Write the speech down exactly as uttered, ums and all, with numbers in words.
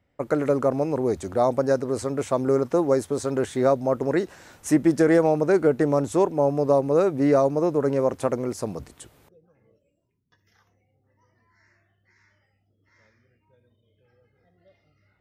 കല്ലിടൽ കർമ്മം നിർവഹിച്ചു. ഗ്രാമപഞ്ചായത്ത് president Shamlulath, vice president Shihab Mattumuri, C P ചെറിയ Muhammad, K T Mansoor, Muhammad Ahmed, V Ahmed തുടങ്ങിയവർ ചടങ്ങിൽ സംബന്ധിച്ചു.